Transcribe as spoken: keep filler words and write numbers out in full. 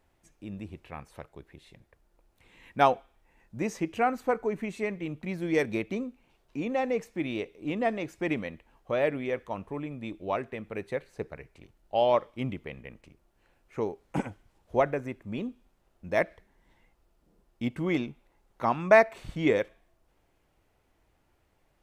in the heat transfer coefficient. Now, this heat transfer coefficient increase we are getting in an in an experiment where we are controlling the wall temperature separately or independently. So, what does it mean? That it will come back here